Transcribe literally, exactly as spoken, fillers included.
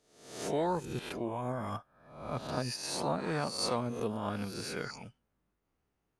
Four of the Tuara are placed slightly outside the line of the circle.